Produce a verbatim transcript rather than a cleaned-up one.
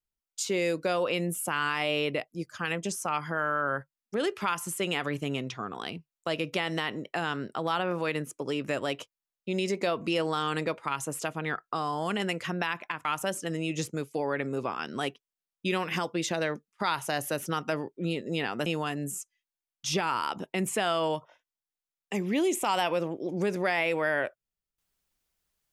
to go inside. You kind of just saw her really processing everything internally. Like, again, that um, a lot of avoidants believe that like you need to go be alone and go process stuff on your own and then come back after processed and then you just move forward and move on. Like you don't help each other process. That's not the, you, you know, anyone's job. And so I really saw that with, with Ray where